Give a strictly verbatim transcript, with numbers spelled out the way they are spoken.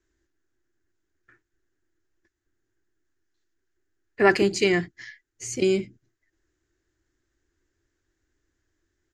Pela quentinha. Sim.